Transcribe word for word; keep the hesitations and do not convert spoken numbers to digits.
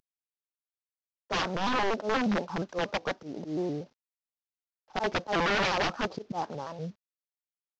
จากนั้นเริ่มเห็นทำตัวปกติดีพลอยจะไปรู้แล้วว่าเขาคิดแบบนั้น